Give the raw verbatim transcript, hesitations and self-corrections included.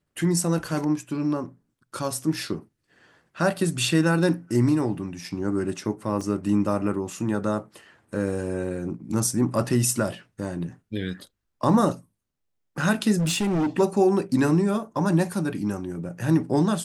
Tüm insanlar kaybolmuş durumdan kastım şu. Herkes bir şeylerden emin olduğunu düşünüyor. Böyle çok fazla dindarlar olsun ya da eee, nasıl diyeyim ateistler yani. Evet. Ama herkes bir şeyin mutlak olduğuna inanıyor ama ne kadar inanıyor ben? Hani onlar